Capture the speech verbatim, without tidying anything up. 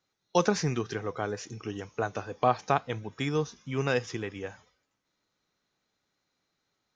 Otras industrias locales incluyen plantas de pasta, embutidos y una destilería.